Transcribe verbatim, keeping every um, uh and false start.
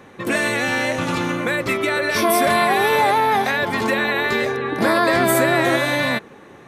Play, make the girl them say every day.